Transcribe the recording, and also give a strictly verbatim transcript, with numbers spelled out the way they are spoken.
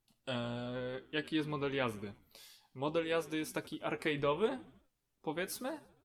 E, jaki jest model jazdy? Model jazdy jest taki arcade'owy, powiedzmy.